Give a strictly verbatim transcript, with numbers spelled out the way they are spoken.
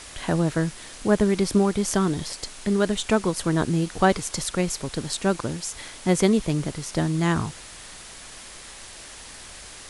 However, whether it is more dishonest, and whether struggles were not made quite as disgraceful to the strugglers as anything that is done now,